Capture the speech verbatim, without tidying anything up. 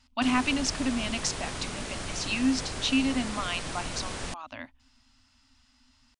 What happiness could a man expect who had been misused, cheated, and mined by his own father?